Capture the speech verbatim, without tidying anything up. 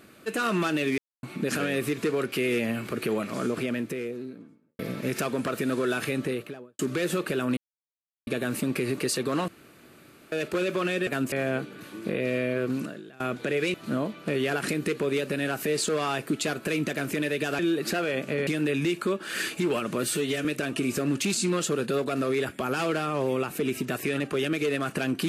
Estaba más nervioso, déjame decirte, porque, porque bueno, lógicamente he estado compartiendo con la gente Esclavo de sus besos, que es la única canción que, que se conoce. Después de poner canción, eh, la preventa, ¿no? Eh, ya la gente podía tener acceso a escuchar treinta canciones de cada, ¿sabes? Eh, del disco, y bueno, pues eso ya me tranquilizó muchísimo, sobre todo cuando vi las palabras o las felicitaciones, pues ya me quedé más tranquilo.